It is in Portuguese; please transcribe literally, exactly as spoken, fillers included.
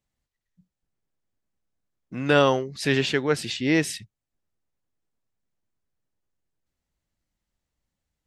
Não. Você já chegou a assistir esse?